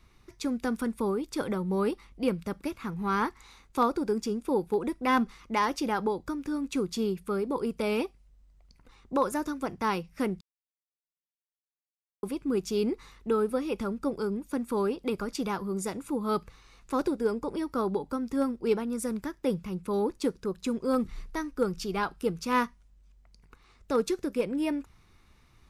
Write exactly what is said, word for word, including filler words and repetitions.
trung tâm phân phối, chợ đầu mối, điểm tập kết hàng hóa. Phó Thủ tướng Chính phủ Vũ Đức Đam đã chỉ đạo Bộ Công Thương chủ trì với Bộ Y tế, Bộ Giao thông Vận tải khẩn covid mười chín đối với hệ thống cung ứng, phân phối để có chỉ đạo hướng dẫn phù hợp. Phó Thủ tướng cũng yêu cầu Bộ Công Thương, Ủy ban nhân dân các tỉnh, thành phố trực thuộc Trung ương tăng cường chỉ đạo, kiểm tra, tổ chức thực hiện nghiêm